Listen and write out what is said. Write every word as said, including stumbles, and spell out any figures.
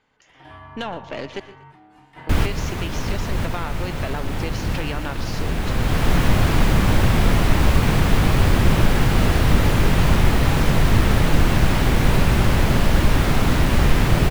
Nofel fydd sydd eisoes yn gyfarwydd fel awdur straeon arswyd.